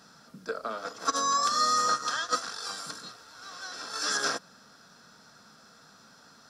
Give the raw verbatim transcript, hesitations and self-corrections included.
The, uh,